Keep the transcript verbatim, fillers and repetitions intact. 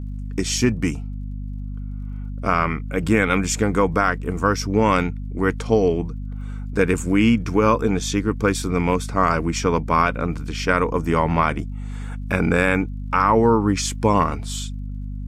it should be. Um, again, I'm just going to go back. In verse one, we're told that if we dwell in the secret place of the Most High, we shall abide under the shadow of the Almighty. And then our response